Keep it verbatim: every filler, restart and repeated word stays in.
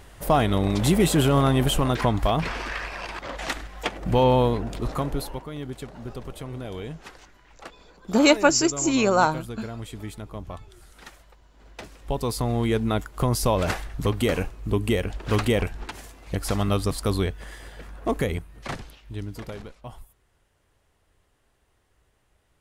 fajną. Dziwię się, że ona nie wyszła na kompa. Bo kompy spokojnie by, cię, by to pociągnęły. No ja pошутила. Każda gra musi wyjść na kompa. Po to są jednak konsole. Do gier, do gier, do gier. Jak sama nazwa wskazuje. Okej. Okay. Idziemy tutaj... O!